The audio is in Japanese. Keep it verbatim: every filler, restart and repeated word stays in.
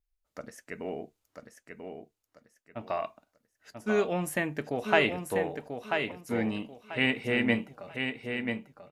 たですけど、たですけど、なんか普通温泉ってこう入ると普通に平面っていうか平面っていうか